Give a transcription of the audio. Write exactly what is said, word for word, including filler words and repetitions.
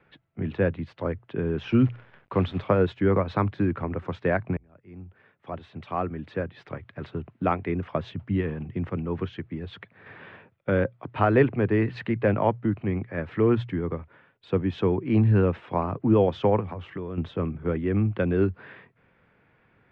militærdistrikt øh, syd koncentrerede styrker, og samtidig kom der forstærkninger ind fra det centrale militærdistrikt, altså langt inde fra Sibirien, inden for Novosibirsk. Øh, og parallelt med det skete der en opbygning af flådestyrker, så vi så enheder fra ud over Sortehavsflåden, som hører hjemme dernede.